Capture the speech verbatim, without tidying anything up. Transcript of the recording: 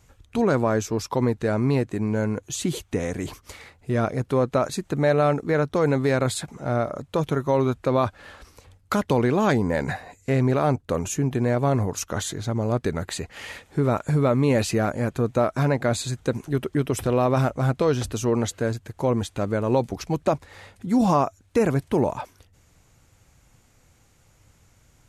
tulevaisuuskomitean mietinnön sihteeri. Ja, ja tuota, sitten meillä on vielä toinen vieras, äh, tohtorikoulutettava katolilainen Emil Anton, syntinen ja vanhurskas ja sama latinaksi. Hyvä, hyvä mies ja, ja tuota, hänen kanssa sitten jut, jutustellaan vähän, vähän toisesta suunnasta ja sitten kolmistaan vielä lopuksi. Mutta Juha, tervetuloa.